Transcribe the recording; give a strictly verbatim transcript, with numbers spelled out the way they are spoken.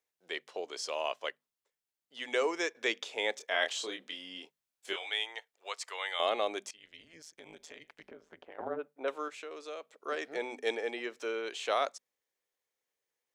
they pull this off. Like, you know that they can't actually be filming what's going on on the T Vs in the take because the camera never shows up, right, mm-hmm. in, in any of the shots.